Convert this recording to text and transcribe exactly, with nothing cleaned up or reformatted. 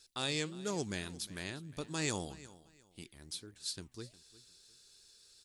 "I am no man's man, but my own," he answered simply.